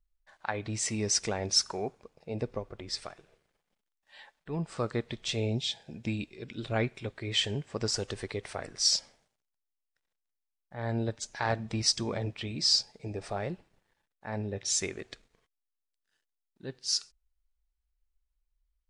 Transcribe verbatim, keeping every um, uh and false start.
I D C S client scope in the properties file. Don't forget to change the right location for the certificate files. And let's add these two entries in the file and let's save it. Let's